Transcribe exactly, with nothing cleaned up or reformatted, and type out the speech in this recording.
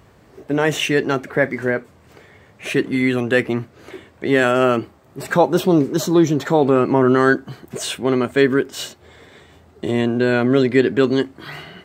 The nice shit, not the crappy crap shit you use on decking. But yeah, uh, it's called, this one, this illusion's called uh, Modern Art. It's one of my favorites, and uh, I'm really good at building it.